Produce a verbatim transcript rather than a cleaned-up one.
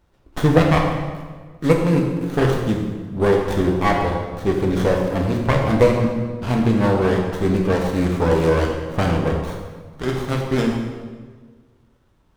To wrap up, let me first give word to Albert to finish up on his part, and then handing over to Nicholas for your final words. This has been